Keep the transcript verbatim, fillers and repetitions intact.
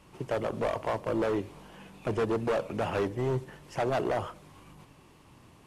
kita nak buat apa-apa lain. Macam dia buat pada hari ini sangatlah